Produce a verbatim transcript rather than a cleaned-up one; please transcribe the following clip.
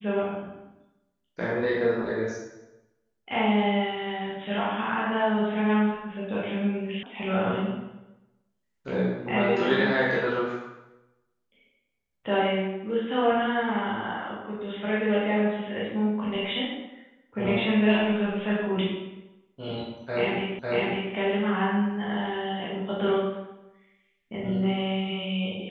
ده بقى. تعمل ايه كده في الاجازه؟ آه بصراحة قاعدة بتفرج على مسلسلات وأفلام انجلش حلوة قوي. طيب ما تقولي لي آه حاجه كده اشوف. طيب بص، هو أنا كنت بتفرج دلوقتي على مسلسل اسمه كونكشن. امم. كونكشن ده مسلسل كوري. امم، حلو. آه بيت... حلو. آه بيتكلم عن آه المخدرات. ان امم.